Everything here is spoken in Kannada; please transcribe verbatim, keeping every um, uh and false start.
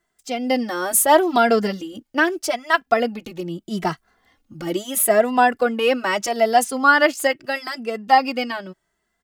ಚೆಂಡನ್ನ ಸರ್ವ್ ಮಾಡೋದ್ರಲ್ಲಿ ನಾನ್ ಚೆನ್ನಾಗ್ ಪಳಗ್‌ಬಿಟಿದೀನಿ ಈಗ. ಬರೀ ಸರ್ವ್ ಮಾಡ್ಕೊಂಡೇ ಮ್ಯಾಚಲ್ಲೆಲ್ಲ ಸುಮಾರಷ್ಟ್ ಸೆಟ್‌ಗಳ್ನ ಗೆದ್ದಾಗಿದೆ ನಾನು.